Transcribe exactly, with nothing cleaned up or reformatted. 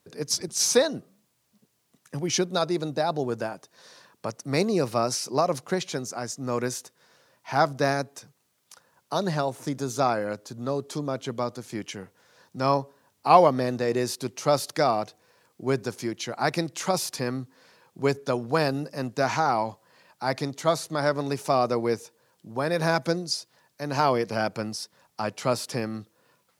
It's, it's sin. And we should not even dabble with that. But many of us, a lot of Christians, I noticed, have that unhealthy desire to know too much about the future. No, our mandate is to trust God with the future. I can trust Him with the when and the how. I can trust my Heavenly Father with when it happens and how it happens. I trust Him